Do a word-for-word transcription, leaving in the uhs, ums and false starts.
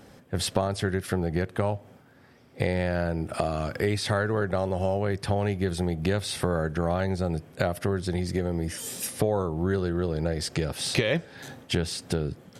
have sponsored it from the get-go. And uh, Ace Hardware down the hallway, Tony gives me gifts for our drawings on the afterwards, and he's given me four really, really nice gifts. Okay. Just to